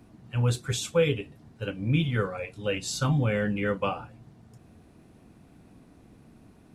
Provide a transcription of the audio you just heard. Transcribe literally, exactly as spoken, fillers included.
and was persuaded that a meteorite lay somewhere nearby.